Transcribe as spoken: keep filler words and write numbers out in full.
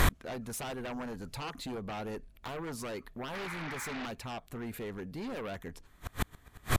I decided I wanted to talk to you about it, I was like, why isn't this in my top three favorite Dio records?